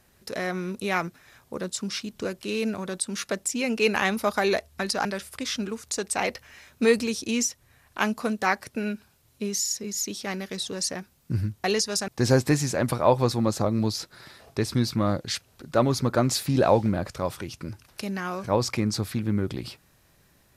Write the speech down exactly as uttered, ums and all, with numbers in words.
Ähm, ja, oder zum Skitour gehen oder zum Spazierengehen einfach, also an der frischen Luft zurzeit möglich ist, an Kontakten, ist, ist sicher eine Ressource. Mhm. Alles, was an das heißt, das ist einfach auch was, wo man sagen muss, das müssen wir, da muss man ganz viel Augenmerk drauf richten. Genau. Rausgehen, so viel wie möglich.